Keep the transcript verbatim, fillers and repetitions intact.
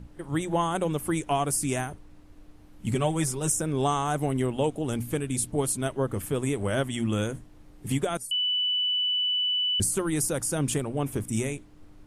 Rewind on the free Odyssey app. You can always listen live on your local Infinity Sports Network affiliate wherever you live. If you got Sirius X M channel one fifty-eight,